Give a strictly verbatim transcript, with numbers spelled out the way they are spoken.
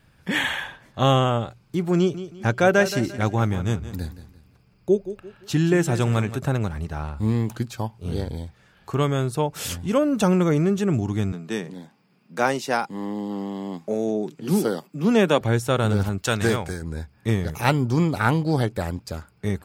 아, 이분이 나카다시라고 하면은 네. 꼭 진례 사정만을 뜻하는 건 아니다. 음, 그렇죠. 예. 예, 예. 그러면서 예. 이런 장르가 있는지는 모르겠는데 예. 간샤, 음, 오, 있어요. 눈, 눈에다 발사라는 네. 한자네요. 네, 네, 네. 예. 안, 눈 안구 할 때 안자. 예.